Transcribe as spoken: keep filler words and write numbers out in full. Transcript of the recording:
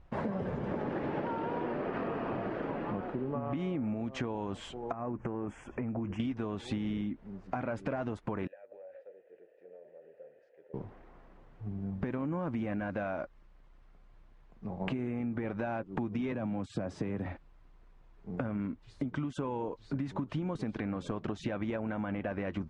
Vi muchos autos engullidos y arrastrados por el agua, pero no había nada que en verdad pudiéramos hacer. Um, incluso discutimos entre nosotros si había una manera de ayudar.